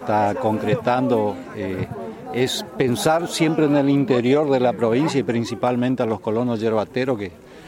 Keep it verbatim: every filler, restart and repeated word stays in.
Está concretando eh, es pensar siempre en el interior de la provincia y principalmente a los colonos yerbateros que